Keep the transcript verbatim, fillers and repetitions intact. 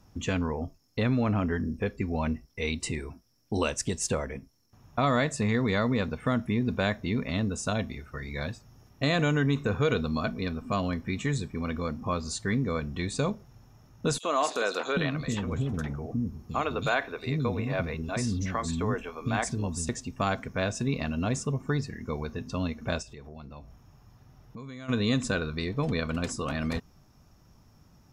General M one fifty-one A two. Let's get started. Alright, so here we are. We have the front view, the back view, and the side view for you guys. And underneath the hood of the Mutt, we have the following features. If you want to go ahead and pause the screen, go ahead and do so. This one also has a hood animation, which is pretty cool. Onto the back of the vehicle, we have a nice trunk storage of a maximum of sixty-five capacity and a nice little freezer to go with it. It's only a capacity of one though. Moving on to the inside of the vehicle, we have a nice little animation.